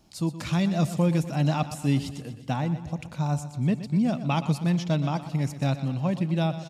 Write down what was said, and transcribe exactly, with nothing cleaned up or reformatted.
Zu Kein Erfolg ist eine Absicht, dein Podcast mit mir, Markus Mennstein, Marketing-Experten, und heute wieder